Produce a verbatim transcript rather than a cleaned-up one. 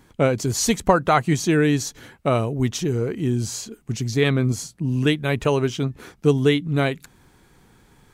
Uh, it's a six-part docuseries uh, which uh, is which examines late-night television, the late-night